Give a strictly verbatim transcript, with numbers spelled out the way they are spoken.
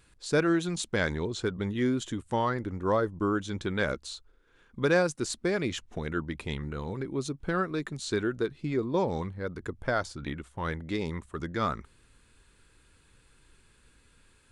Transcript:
Setters and spaniels had been used to find and drive birds into nets, but as the Spanish pointer became known, it was apparently considered that he alone had the capacity to find game for the gun.